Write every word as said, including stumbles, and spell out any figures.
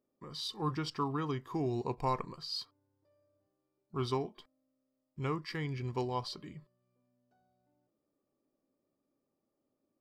or just a really cool opotamus. Result: no change in velocity.